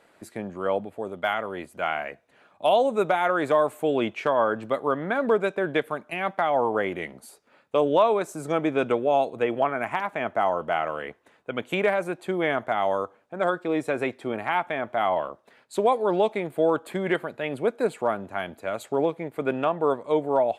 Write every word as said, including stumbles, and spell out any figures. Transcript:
can drill before the batteries die. All of the batteries are fully charged, but remember that they're different amp hour ratings. The lowest is going to be the DeWalt with a one and a half amp hour battery. The Makita has a two amp hour, and the Hercules has a two and a half amp hour. So what we're looking for, two different things with this runtime test. We're looking for the number of overall